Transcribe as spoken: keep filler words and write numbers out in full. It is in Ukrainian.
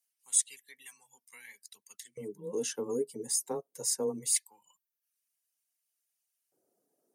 Оскільки для мого проекту потрібні були лише великі міста та села міського